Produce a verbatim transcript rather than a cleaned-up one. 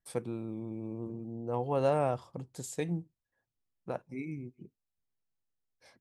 في ال... إن هو ده خريطة السجن. لا دي